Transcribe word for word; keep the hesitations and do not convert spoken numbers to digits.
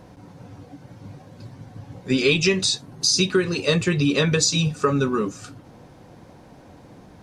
The agent secretly entered the embassy from the roof.